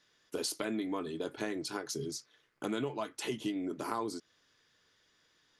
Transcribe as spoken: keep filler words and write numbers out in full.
they're spending money, they're paying taxes, and they're not like taking the houses